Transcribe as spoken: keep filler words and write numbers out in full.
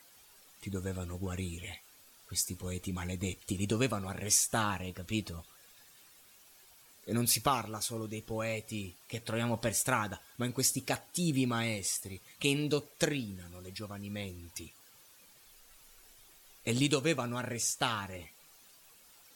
Ti dovevano guarire, questi poeti maledetti, li dovevano arrestare, capito? E non si parla solo dei poeti che troviamo per strada, ma in questi cattivi maestri che indottrinano le giovani menti. E li dovevano arrestare.